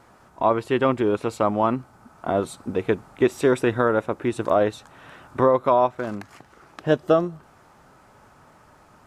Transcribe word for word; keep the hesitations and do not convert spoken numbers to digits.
Obviously don't do this to someone, as they could get seriously hurt if a piece of ice broke off and hit them.